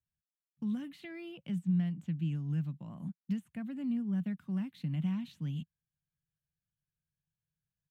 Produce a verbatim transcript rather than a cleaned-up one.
Luxury is meant to be livable. Discover the new leather collection at Ashley.